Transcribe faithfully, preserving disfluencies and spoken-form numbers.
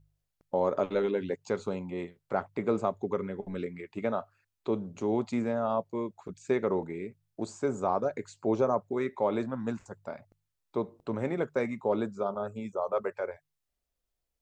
और अलग अलग लेक्चर्स होंगे, प्रैक्टिकल्स आपको करने को मिलेंगे, ठीक है ना। तो जो चीजें आप खुद से करोगे उससे ज्यादा एक्सपोजर आपको एक कॉलेज में मिल सकता है। तो तुम्हें नहीं लगता है कि कॉलेज जाना ही ज्यादा बेटर है?